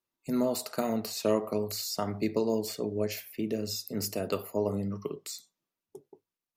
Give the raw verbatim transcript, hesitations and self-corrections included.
In most county circles, some people also watch feeders instead of following routes.